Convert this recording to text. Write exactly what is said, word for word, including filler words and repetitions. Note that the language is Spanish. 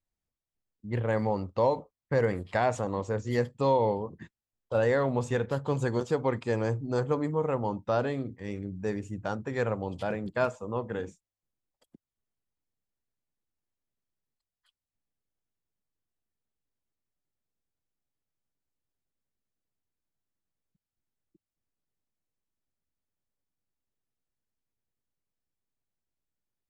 y remontó, pero en casa. No sé si esto traiga como ciertas consecuencias porque no es, no es lo mismo remontar en, en, de visitante que remontar en casa, ¿no crees?